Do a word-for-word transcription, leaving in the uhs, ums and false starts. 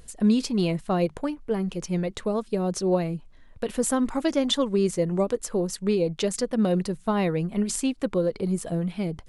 A mutineer fired point-blank at him at twelve yards away, but for some providential reason Robert's horse reared just at the moment of firing and received the bullet in his own head.